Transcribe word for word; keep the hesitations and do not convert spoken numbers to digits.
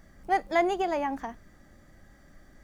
แล้วนี่กินอะไรยังคะ